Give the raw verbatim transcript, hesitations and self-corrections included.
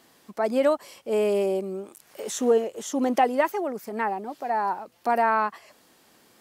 compañero, eh, su, su mentalidad evolucionara, ¿no? para, para,